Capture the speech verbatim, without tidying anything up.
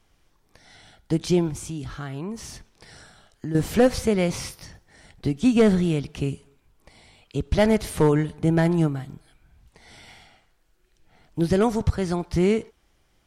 de James C. Hines, Le fleuve céleste de Guy Gavrielke et Planetfall d'Emma Newman. Nous allons vous présenter